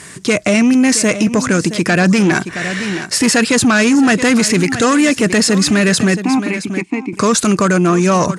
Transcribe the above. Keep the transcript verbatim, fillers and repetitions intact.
και έμεινε σε υποχρεωτική καραντίνα. Στις αρχές Μαΐου μετέβη στη Βικτόρια και τέσσερις μέρες μετά βρέθηκε θετικός στον κορονοϊό.